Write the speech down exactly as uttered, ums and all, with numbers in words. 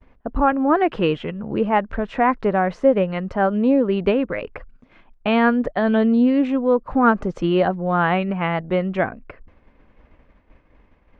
Upon one occasion we had protracted our sitting until nearly daybreak, and an unusual quantity of wine had been drunk.